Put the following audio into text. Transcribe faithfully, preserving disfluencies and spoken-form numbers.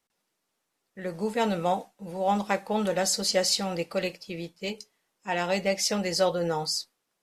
Le Gouvernement vous rendra compte de l'association des collectivités à la rédaction des ordonnances.